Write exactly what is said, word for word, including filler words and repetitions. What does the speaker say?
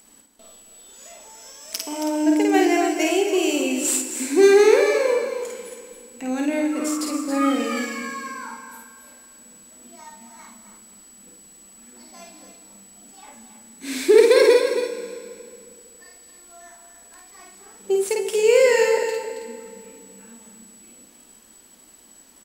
Oh, look at my little babies. I wonder if it's too blurry. He's so cute.